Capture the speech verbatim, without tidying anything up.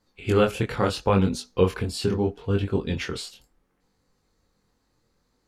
He left a correspondence of considerable political interest.